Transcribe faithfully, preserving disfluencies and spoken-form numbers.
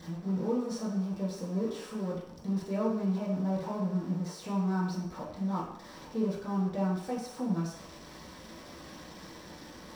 And all of a sudden he goes to lurch forward, and if the old man hadn't laid hold of him in his strong arms and propped him up, he'd have gone down face foremost.